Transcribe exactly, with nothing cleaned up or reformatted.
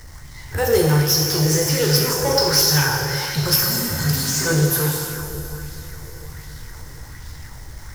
Pewnej nocy, kiedy Zefiro zmachł strach i postawił blisko rodziców,